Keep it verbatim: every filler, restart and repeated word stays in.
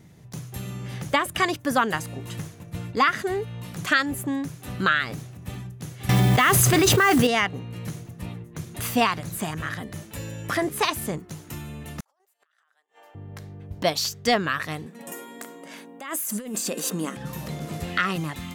Das kann ich besonders gut. Lachen, tanzen, malen. Das will ich mal werden. Pferdezähmerin, Prinzessin, Bestimmerin. Das wünsche ich mir. Eine